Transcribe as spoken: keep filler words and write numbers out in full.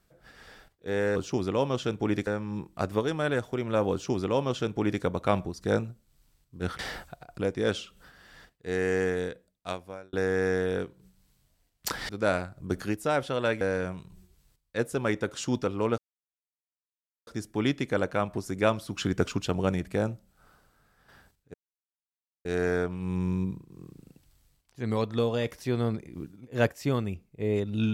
שוב, זה לא אומר שאין פוליטיקה, הדברים האלה יכולים לעבוד. שוב, זה לא אומר שאין פוליטיקה בקמפוס, כן? בהחלט יש. אבל, אתה יודע, בקריצה אפשר להגיד, עצם ההתעקשות על לא להכניס פוליטיקה לקמפוס, היא גם סוג של התעקשות שמרנית, כן? זה מאוד לא ריאקציוני,